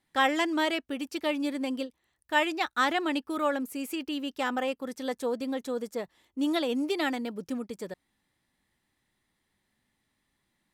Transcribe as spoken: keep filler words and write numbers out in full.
കള്ളന്മാരെ പിടിച്ചു കഴിഞ്ഞിരുന്നെങ്കിൽ കഴിഞ്ഞ അരമണിക്കൂറോളം സി.സി.ടി.വി. ക്യാമറയെക്കുറിച്ചുള്ള ചോദ്യങ്ങൾ ചോദിച്ച് നിങ്ങൾ എന്തിനാണ് എന്നെ ബുദ്ധിമുട്ടിച്ചത്?